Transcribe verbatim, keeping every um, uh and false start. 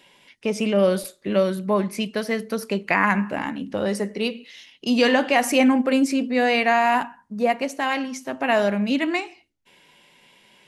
que si los, los bolsitos estos que cantan y todo ese trip. Y yo lo que hacía en un principio era, ya que estaba lista para dormirme,